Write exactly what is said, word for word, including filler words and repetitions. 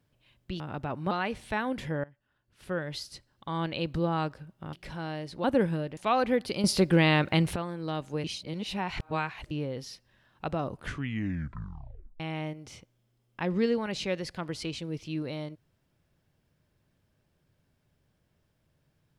be about motherhood. I found her first on a blog uh, because motherhood. Followed her to Instagram and fell in love with is about creating. And I really want to share this conversation with you. And